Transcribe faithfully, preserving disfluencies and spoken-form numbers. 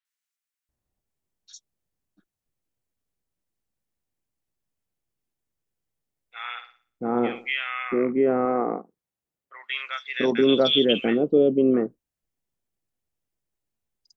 हाँ, हाँ, क्योंकि हाँ क्योंकि हाँ प्रोटीन काफी रहता है प्रोटीन ना काफी रहता है सोयाबीन ना में। सोयाबीन में।